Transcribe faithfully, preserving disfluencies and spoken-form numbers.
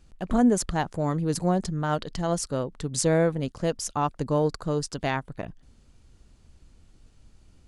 Upon this platform, he was going to mount a telescope to observe an eclipse off the Gold Coast of Africa.